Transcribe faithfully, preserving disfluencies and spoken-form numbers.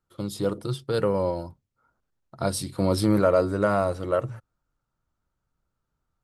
conciertos, pero así como similar al de la Solar.